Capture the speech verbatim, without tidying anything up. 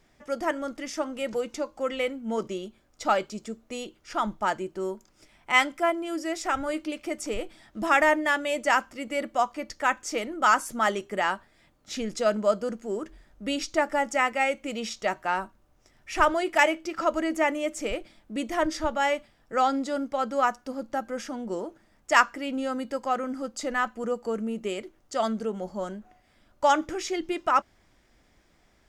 প্রধানমন্ত্রীর সঙ্গে বৈঠক করলেন মোদি, ছয়টি চুক্তি সম্পাদিত। অ্যাঙ্কার নিউজের সাময়িক লিখেছে, ভাড়ার নামে যাত্রীদের পকেট কাটছেন বাস মালিকরা। শিলচর বদরপুর বিশ টাকার জায়গায় তিরিশ টাকা। সাময়িক আরেকটি খবরে জানিয়েছে, বিধানসভায় রঞ্জন পদ আত্মহত্যা প্রসঙ্গ, চাকরি নিয়মিতকরণ হচ্ছে না পুরকর্মীদের, চন্দ্রমোহন। কণ্ঠশিল্পী পাপ